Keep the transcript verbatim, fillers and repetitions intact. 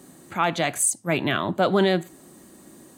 projects right now. But one of